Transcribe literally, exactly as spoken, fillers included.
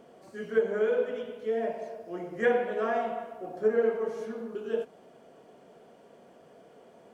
Du behøver ikke å gjemme deg og prøve å skjule det.